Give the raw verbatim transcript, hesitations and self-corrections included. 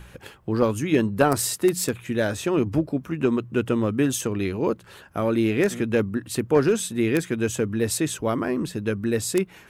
Aujourd'hui, il y a une densité de circulation, il y a beaucoup plus d'automobiles sur les routes. Alors, les risques de... C'est pas juste des risques de se blesser soi-même, c'est de blesser